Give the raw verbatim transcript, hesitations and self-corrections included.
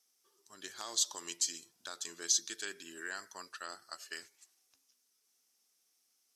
on the House committee that investigated the Iran-Contra affair.